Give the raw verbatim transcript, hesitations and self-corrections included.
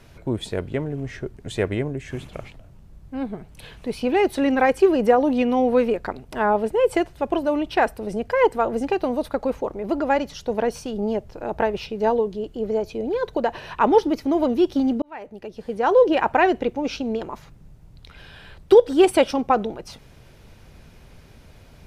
такую всеобъемлющую, всеобъемлющую и страшную. Угу. То есть являются ли нарративы идеологии нового века? Вы знаете, этот вопрос довольно часто возникает. Возникает он вот в какой форме. Вы говорите, что в России нет правящей идеологии и взять ее неоткуда, а может быть в новом веке и не бывает никаких идеологий, а правят при помощи мемов. Тут есть о чем подумать.